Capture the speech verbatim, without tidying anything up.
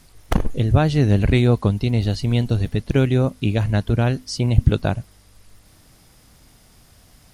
El valle del río contiene yacimientos de petróleo y gas natural sin explotar.